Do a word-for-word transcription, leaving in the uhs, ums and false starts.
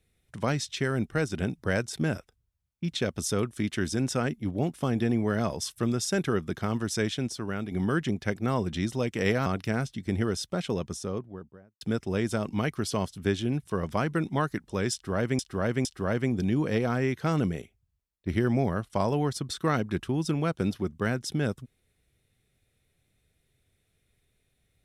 Vice Chair and President Brad Smith. Each episode features insight you won't find anywhere else from the center of the conversation surrounding emerging technologies like A I. Podcast, you can hear a special episode where Brad Smith lays out Microsoft's vision for a vibrant marketplace driving, driving, driving the new A I economy. To hear more, follow or subscribe to Tools and Weapons with Brad Smith.